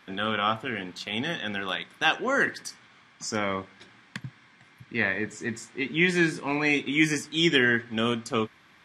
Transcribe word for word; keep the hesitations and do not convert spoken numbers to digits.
a node author and chain it, and they're like, that worked. So yeah, it's it's it uses only it uses either node token